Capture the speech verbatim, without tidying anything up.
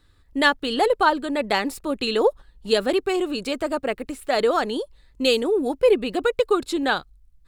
నా పిల్లలు పాల్గొన్న డాన్స్ పోటీలో ఎవరి పేరు విజేతగా ప్రకటిస్తారో అని నేను ఊపిరి బిగపట్టి కూర్చున్నా.